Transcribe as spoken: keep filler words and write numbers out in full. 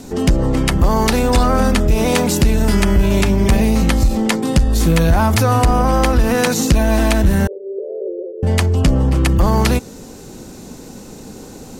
Only one thing still remains. So after all is said and only